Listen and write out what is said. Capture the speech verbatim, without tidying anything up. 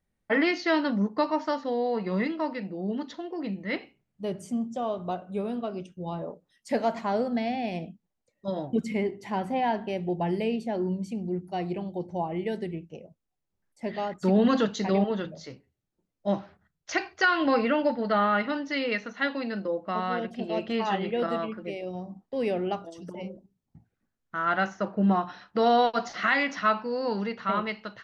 말레이시아는 물가가 싸서 여행 가기 너무 천국인데? 네, 진짜 마- 여행 가기 좋아요. 제가 다음에 뭐 어. 제, 자세하게 뭐 말레이시아 음식 물가 이런 거 더 알려드릴게요. 제가 지금 너무 좋지, 너무 가려고요. 좋지. 어. 책장 뭐 이런 거보다 현지에서 살고 있는 너가 맞아요. 이렇게 제가 얘기해 다 주니까 그게 알려드릴게요. 또 연락 어, 주세요. 너무 알았어, 고마워. 너 잘 자고 우리 네. 다음에 또